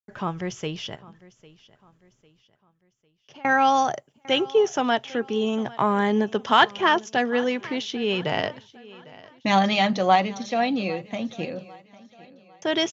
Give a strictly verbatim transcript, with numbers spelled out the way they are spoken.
conversation. Carol, thank you so much for being on the podcast. I really appreciate it. Melanie, I'm delighted to join you. Thank you. So to